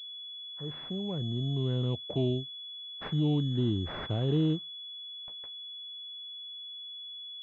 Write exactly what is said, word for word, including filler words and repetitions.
Ẹṣin wà nínú ẹranko tí ó lè sáré.